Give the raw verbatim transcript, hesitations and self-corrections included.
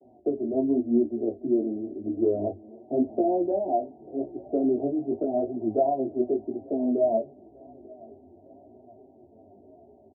spent a number of years investigating the jail and found out, after spending hundreds of thousands of dollars, what they could have found out